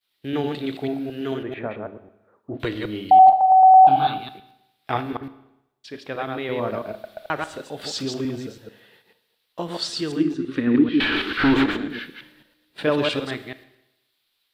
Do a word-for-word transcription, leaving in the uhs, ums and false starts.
não tinha como não deixar o palhaço. A mãe. A mãe. Cada meia hora. A arte oficializa. Oficializa. Félix. Félix também.